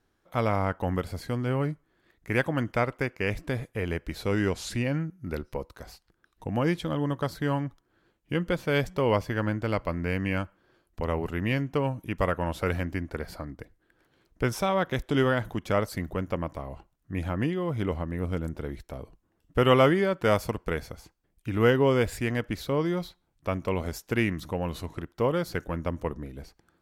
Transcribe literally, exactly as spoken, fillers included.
a la conversación de hoy, quería comentarte que este es el episodio cien del podcast. Como he dicho en alguna ocasión, yo empecé esto básicamente en la pandemia por aburrimiento y para conocer gente interesante. Pensaba que esto lo iban a escuchar cincuenta matados, mis amigos y los amigos del entrevistado. Pero la vida te da sorpresas, y luego de cien episodios, tanto los streams como los suscriptores se cuentan por miles.